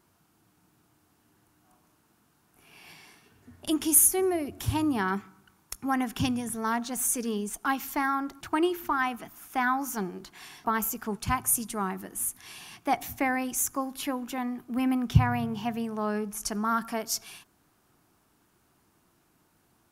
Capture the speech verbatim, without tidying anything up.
In Kisumu, Kenya, one of Kenya's largest cities, I found twenty-five thousand bicycle taxi drivers that ferry school children, women carrying heavy loads to market,